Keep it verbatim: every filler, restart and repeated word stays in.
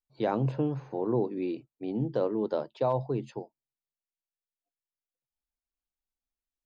阳春福路与明德路的交汇处。